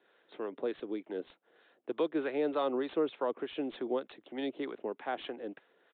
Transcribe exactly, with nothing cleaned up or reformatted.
It's from a place of weakness. The book is a hands-on resource for all Christians who want to communicate with more passion and